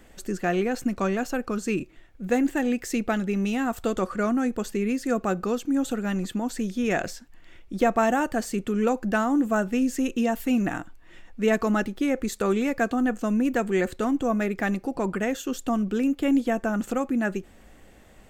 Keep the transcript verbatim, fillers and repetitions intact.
της Γαλλίας Νικολά Σαρκοζή. Δεν θα λήξει η πανδημία αυτό το χρόνο, υποστηρίζει ο Παγκόσμιος Οργανισμός Υγείας. Για παράταση του lockdown βαδίζει η Αθήνα. Διακομματική επιστολή εκατόν εβδομήντα βουλευτών του Αμερικανικού Κογκρέσου στον Μπλίνκεν για τα ανθρώπινα δικαιώματα